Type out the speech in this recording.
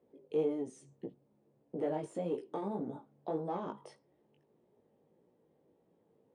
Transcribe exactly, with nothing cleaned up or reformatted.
is that I say um a lot.